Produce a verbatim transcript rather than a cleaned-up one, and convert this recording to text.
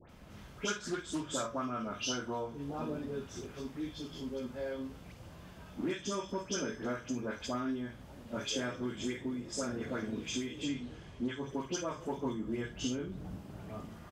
Przechwytcuca Pana naszego, wieczny odpoczynek raczył na Panie, a światłość wieku Isa niechaj mu świeci, niech odpoczywa w pokoju wiecznym.